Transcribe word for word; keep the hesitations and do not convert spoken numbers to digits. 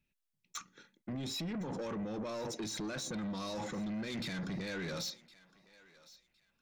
The Museum of Automobiles is less than a mile from the main camping areas.